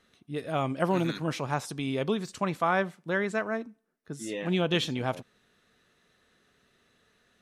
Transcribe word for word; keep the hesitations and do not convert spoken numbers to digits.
um, everyone mm-hmm. in the commercial has to be, I believe it's twenty-five. Larry, is that right? Because yeah. when you audition, you have to.